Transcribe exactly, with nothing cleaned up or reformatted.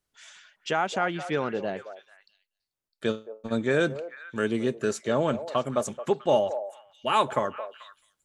Josh, how are you feeling today? Feeling good. Ready to get this going. Talking about some football. Wild card.